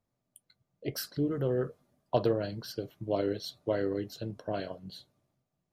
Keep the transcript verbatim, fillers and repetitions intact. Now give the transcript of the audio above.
Excluded are other ranks of virus, viroids, and prions.